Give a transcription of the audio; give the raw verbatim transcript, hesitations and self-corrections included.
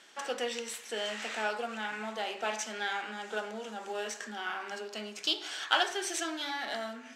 To też jest taka ogromna moda i parcie na, na glamour, na błysk, na, na złote nitki, ale w tym sezonie